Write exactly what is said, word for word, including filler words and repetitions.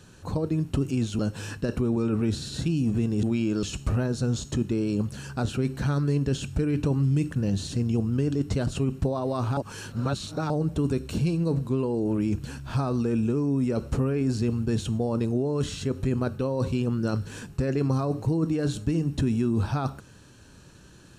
according to his will, that we will receive in his will's presence today, as we come in the spirit of meekness, in humility, as we pour our heart down to the King of glory. Hallelujah. Praise him this morning. Worship him, adore him, tell him how good he has been to you.